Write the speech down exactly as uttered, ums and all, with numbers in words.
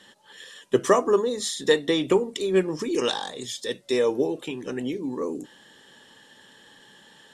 The problem is that they don't even realize that they're walking on a new road.